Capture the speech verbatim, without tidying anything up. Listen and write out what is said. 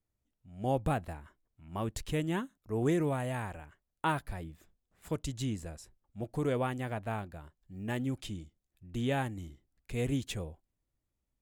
Mobatha, Mount Kenya, Rũĩ rwa Yara, Archive, Fort Jesus, Mũkũrwe wa Nyagathanga, Nanyuki, Diani, Kericho.